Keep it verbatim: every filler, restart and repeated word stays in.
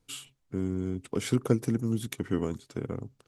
Ee, aşırı kaliteli bir müzik yapıyor bence de ya.